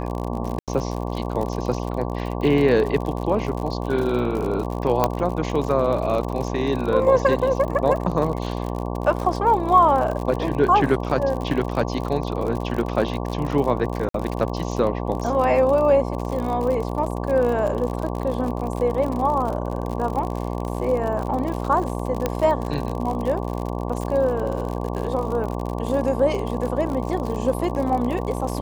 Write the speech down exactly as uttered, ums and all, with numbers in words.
ça ce qui compte, c'est ça ce qui compte. Et, euh, et pour toi, je pense que tu auras plein de choses à, à conseiller le- l'anciennisme, non? Euh, franchement, moi, Bah, tu une le, tu phrase. le pratiques, tu le pratiques, en- euh, tu le pratiques toujours avec, euh, avec ta petite sœur, je pense. Ouais, ouais, ouais, effectivement, oui. Je pense que le truc que je me conseillerais, moi, euh, d'avant, c'est euh, en une phrase, c'est de faire Mhm. mon mieux. Parce que, euh, genre, euh, je devrais, je devrais me dire, je fais de mon mieux et ça